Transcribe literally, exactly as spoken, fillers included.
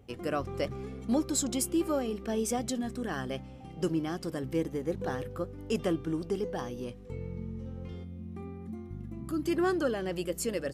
e grotte. Molto suggestivo è il paesaggio naturale, dominato dal verde del parco e dal blu delle baie. Continuando la navigazione verso